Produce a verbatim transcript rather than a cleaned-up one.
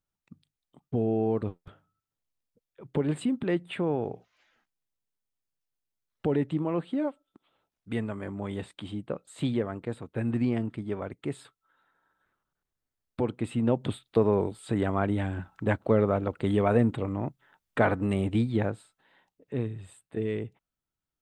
por, por el simple hecho, por etimología, viéndome muy exquisito, sí llevan queso, tendrían que llevar queso, porque si no, pues todo se llamaría de acuerdo a lo que lleva dentro, ¿no? Carnerillas, este,